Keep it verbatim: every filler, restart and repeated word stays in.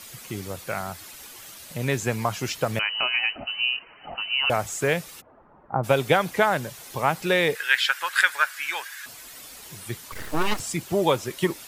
כאילו אתה, אין איזה משהו שאתה תעשה, אבל גם כאן, פרט לרשתות חברתיות, וכל הסיפור הזה, כאילו,